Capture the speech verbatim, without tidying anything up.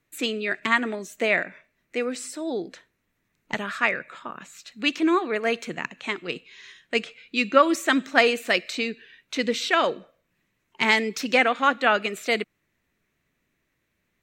seen your animals there. They were sold at a higher cost. We can all relate to that, can't we? Like you go someplace like to, to the show and to get a hot dog instead of